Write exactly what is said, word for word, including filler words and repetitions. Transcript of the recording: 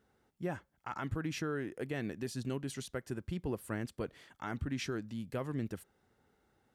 Yeah, I'm pretty sure, again, this is no disrespect to the people of France, but I'm pretty sure the government of